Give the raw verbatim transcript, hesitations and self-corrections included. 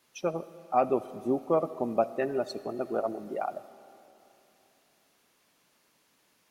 Adolf Zukor combatté nella seconda guerra mondiale.